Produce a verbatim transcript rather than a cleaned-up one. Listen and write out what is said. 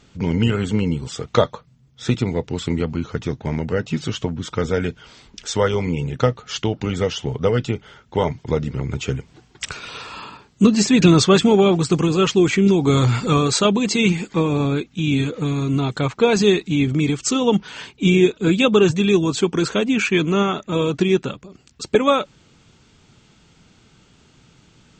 ну, мир изменился. Как? С этим вопросом я бы и хотел к вам обратиться, чтобы вы сказали свое мнение. Как, что произошло? Давайте к вам, Владимир, вначале. Ну, действительно, с восьмого августа произошло очень много э, событий э, и э, на Кавказе, и в мире в целом. И я бы разделил вот все происходившее на э, три этапа. Сперва